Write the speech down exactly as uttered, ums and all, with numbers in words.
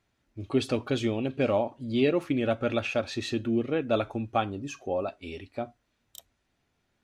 In questa occasione, però, Jero finirà per lasciarsi sedurre dalla compagna di scuola Erika.